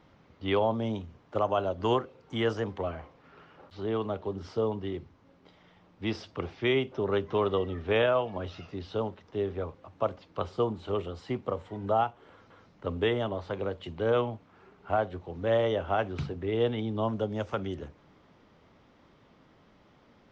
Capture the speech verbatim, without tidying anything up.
de homem trabalhador e exemplar. Eu, na condição de vice-prefeito, reitor da Univel, uma instituição que teve a participação do senhor Jaci para fundar, também a nossa gratidão, Rádio Colmeia, Rádio C B N, em nome da minha família.